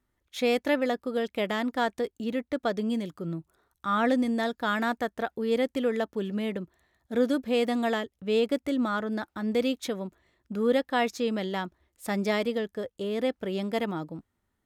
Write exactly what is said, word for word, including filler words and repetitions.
ക്ഷേത്രവിളക്കുകൾ കെടാൻ കാത്ത് ഇരുട്ട് പതുങ്ങിനിൽക്കുന്നു. ആളു നിന്നാൽ കാണാത്തത്ര ഉയരത്തിലുള്ള പുൽമേടും ഋതുഭേദങ്ങളാൽ വേഗത്തിൽ മാറുന്ന അന്തരീക്ഷവും ദൂരക്കാഴ്ചയുമെല്ലാം സഞ്ചാരികൾക്ക് ഏറെ പ്രിയങ്കരമാകും